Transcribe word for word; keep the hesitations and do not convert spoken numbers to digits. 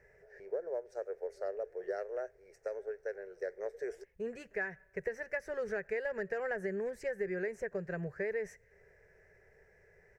Y bueno, vamos a reforzarla, apoyarla y estamos ahorita en el diagnóstico. Indica que tras el caso Luz Raquel aumentaron las denuncias de violencia contra mujeres.